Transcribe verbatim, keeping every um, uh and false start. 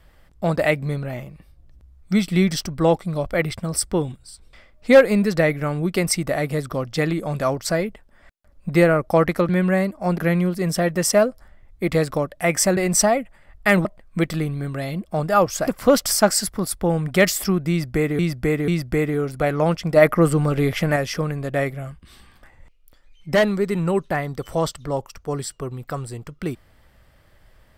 on the egg membrane, which leads to blocking of additional sperms. Here in this diagram we can see the egg has got jelly on the outside. There are cortical membrane on the granules inside the cell. It has got egg cell inside and vitelline membrane on the outside. The first successful sperm gets through these barriers, these barriers, these barriers by launching the acrosomal reaction as shown in the diagram. Then within no time the first blocks to polyspermy comes into play.